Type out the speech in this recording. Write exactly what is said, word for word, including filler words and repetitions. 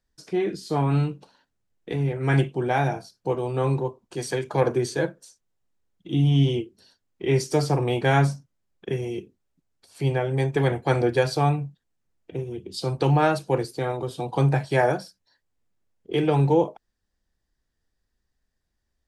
que son eh, manipuladas por un hongo que es el Cordyceps y estas hormigas eh, finalmente, bueno, cuando ya son, eh, son tomadas por este hongo, son contagiadas, el hongo